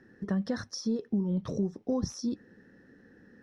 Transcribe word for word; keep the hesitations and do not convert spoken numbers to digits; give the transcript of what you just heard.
C'est un quartier où l'on trouve aussi